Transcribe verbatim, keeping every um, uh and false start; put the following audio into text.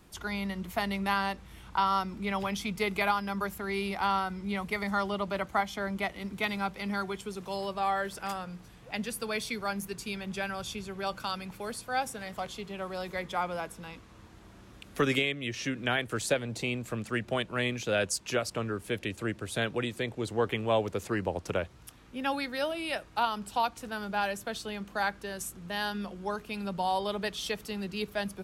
screen and defending that. Um, you know, when she did get on number three, um, you know, giving her a little bit of pressure and get in, getting up in her, which was a goal of ours. Um, and just the way she runs the team in general, she's a real calming force for us. And I thought she did a really great job of that tonight. For the game, you shoot nine for seventeen from three-point range. So that's just under fifty-three percent. What do you think was working well with the three ball today? You know, we really um, talked to them about it, especially in practice, them working the ball a little bit, shifting the defense